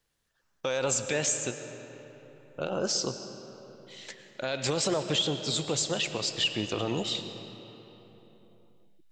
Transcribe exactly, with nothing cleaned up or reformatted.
War ja das Beste. Ja, ist so. Äh, du hast dann auch bestimmt Super Smash Bros. Gespielt, oder nicht?